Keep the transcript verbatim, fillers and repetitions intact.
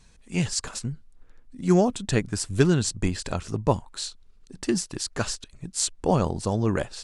"Yes, cousin. You ought to take this villainous beast out of the box. It is disgusting. It spoils all the rest."